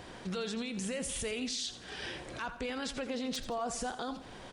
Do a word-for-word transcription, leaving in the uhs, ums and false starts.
dois mil e dezesseis, apenas para que a gente possa ampliar